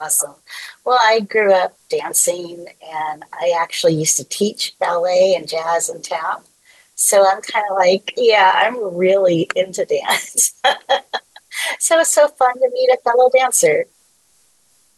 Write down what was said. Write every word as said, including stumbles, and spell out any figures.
Awesome. Well, I grew up dancing and I actually used to teach ballet and jazz and tap. So I'm kind of like, yeah, I'm really into dance. So it's so fun to meet a fellow dancer.